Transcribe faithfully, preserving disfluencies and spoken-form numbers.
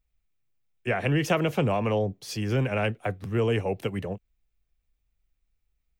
Yeah, Henrique's having a phenomenal season, and I I really hope that we don't